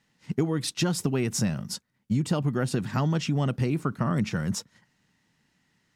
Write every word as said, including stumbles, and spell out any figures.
It works just the way it sounds. You tell Progressive how much you want to pay for car insurance,